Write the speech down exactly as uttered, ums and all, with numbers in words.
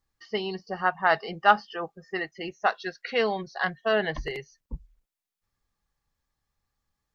seems to have had industrial facilities such as kilns and furnaces.